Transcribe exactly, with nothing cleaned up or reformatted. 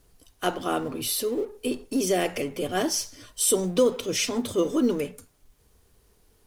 Abraham Russo et Isaac Alteras sont d'autres chantres renommés.